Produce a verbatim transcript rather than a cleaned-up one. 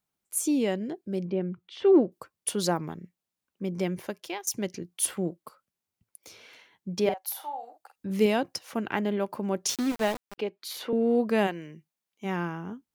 ziehen mit dem Zug zusammen, mit dem Verkehrsmittel Zug. Der Zug wird von einer Lokomotive gezogen. Ja.